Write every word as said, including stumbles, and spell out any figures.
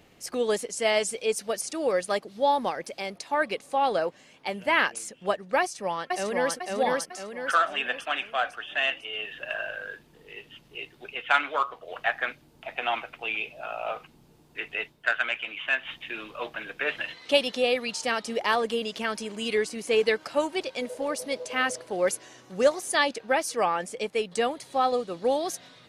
Schoolis says it's what stores like Walmart and Target follow, and that's what restaurant, restaurant owners, owners, owners. Currently, the twenty-five percent is uh, it's, it, it's unworkable econ economically. Uh, It, it doesn't make any sense to open the business. K D K A reached out to Allegheny County leaders who say their COVID enforcement task force will cite restaurants if they don't follow the rules